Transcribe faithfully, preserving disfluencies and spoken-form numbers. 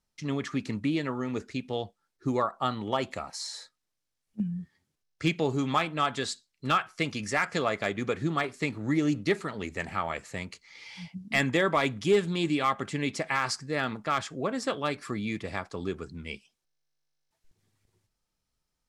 in which we can be in a room with people who are unlike us. Mm-hmm. People who might not just not think exactly like I do, but who might think really differently than how I think, mm-hmm. and thereby give me the opportunity to ask them, gosh, what is it like for you to have to live with me?